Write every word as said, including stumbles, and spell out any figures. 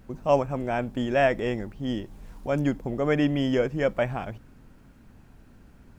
เพิ่งเข้ามาทำงานปีแรกเองอะพี่วันหยุดผมก็ไม่ได้มีเยอะที่จะไปหา